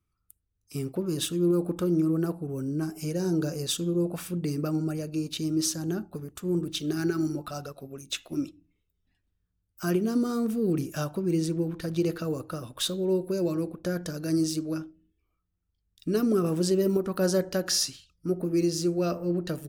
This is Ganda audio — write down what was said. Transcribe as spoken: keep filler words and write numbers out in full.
Enkuba esuubirwa okutonnya olunaku lwonna era nga esuubirwa okufudemba mu malya g'ekyemisana ku bitundu kinaana mu mukaaga ku buli kikumi. Alina manvuuli akubirizibwa obutagireka waka okusobola okwewala okutaataaganyizibwa. Nammwe abavuzi b'emmotoka za takisi mukubirizibwa obutavu